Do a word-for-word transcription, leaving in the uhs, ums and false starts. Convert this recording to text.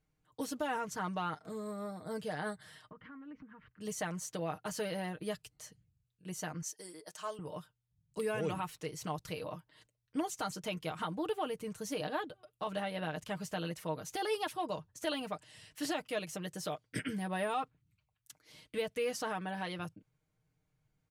Och så börjar han så han bara, uh, okej. Okay. Och han har liksom haft licens då, alltså eh, jaktlicens i ett halvår. Och jag har ändå Oj. haft det i snart tre år. Någonstans så tänker jag, han borde vara lite intresserad av det här geväret. Kanske ställa lite frågor. Ställa inga frågor, ställa inga frågor. Försöker jag liksom lite så. Jag bara, ja, du vet det är så här med det här geväret.